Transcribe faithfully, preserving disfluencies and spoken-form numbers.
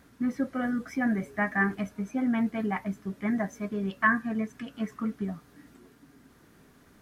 De su producción destacan especialmente la estupenda serie de ángeles que esculpió.